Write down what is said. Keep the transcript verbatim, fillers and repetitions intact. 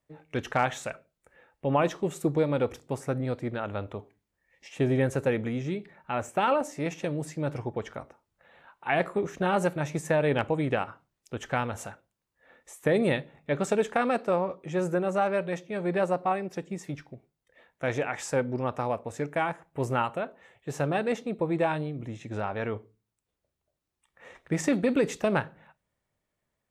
Dočkáš se. Pomaličku vstupujeme do předposledního týdne adventu. Štědrý den se tedy blíží, ale stále si ještě musíme trochu počkat. A jak už název naší série napovídá, dočkáme se. Stejně jako se dočkáme toho, že zde na závěr dnešního videa zapálím třetí svíčku. Takže až se budu natahovat po sirkách, poznáte, že se mé dnešní povídání blíží k závěru. Když si v Bibli čteme